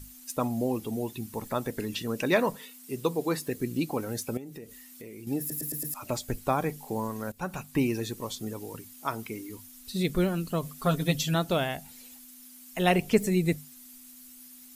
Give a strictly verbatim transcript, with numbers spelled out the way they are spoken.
sta molto molto importante per il cinema italiano, e dopo queste pellicole onestamente eh, inizio ad aspettare con tanta attesa i suoi prossimi lavori, anche io. Sì sì, poi un'altra cosa che ti ho accennato è, è la ricchezza di dettagli